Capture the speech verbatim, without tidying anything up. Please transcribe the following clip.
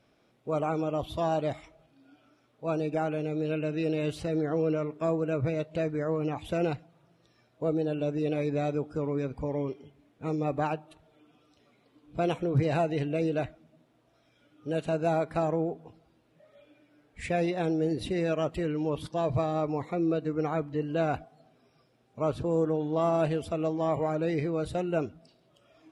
والعمل الصالح، وأن يجعلنا من الذين يستمعون القول فيتبعون أحسنه، ومن الذين إذا ذكروا يذكرون. أما بعد، فنحن في هذه الليلة نتذاكر شيئا من سيرة المصطفى محمد بن عبد الله رسول الله صلى الله عليه وسلم،